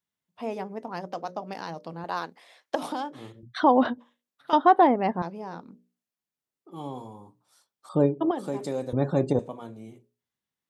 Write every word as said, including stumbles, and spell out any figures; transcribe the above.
พยายามไม่ต้องอาย แต่ว่าต้องไม่อายหรอก ต้องหน้าด้าน แต่ว่า อืม เขา เขาเข้าใจไหมคะพี่อาร์ม? อ้อ เคย ก็เหมือเนคยแบบ เจอ แต่ไม่เคยเจอประมาณนี้